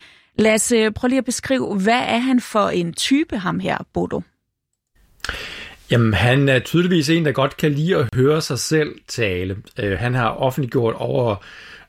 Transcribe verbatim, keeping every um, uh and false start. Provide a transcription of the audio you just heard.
Lad os prøve lige at beskrive, hvad er han for en type, ham her, Bodo? Jamen, han er tydeligvis en, der godt kan lide at høre sig selv tale. Uh, han har offentliggjort over